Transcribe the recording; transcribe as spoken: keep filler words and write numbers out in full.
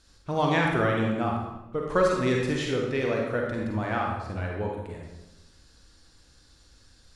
How long after I knew not, but presently a tissue of daylight crept into my eyes, and I awoke again.